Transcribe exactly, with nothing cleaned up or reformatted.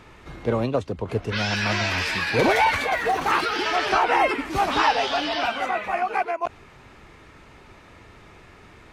Pero venga usted, ¿por qué tiene las manos así?